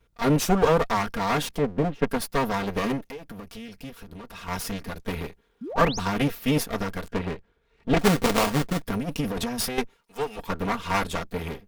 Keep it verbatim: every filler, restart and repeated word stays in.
انشول اور آکاش کے دل شکستہ والدین ایک وکیل کی خدمت حاصل کرتے ہیں اور بھاری فیس ادا کرتے ہیں، لیکن گواہوں کی کمی کی وجہ سے وہ مقدمہ ہار جاتے ہیں۔